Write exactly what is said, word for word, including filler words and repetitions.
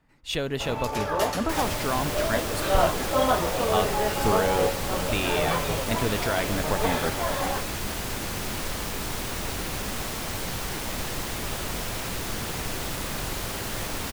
Show to show Bucky. Remember how strong Trent was up through the into the drag in the fourth hamper?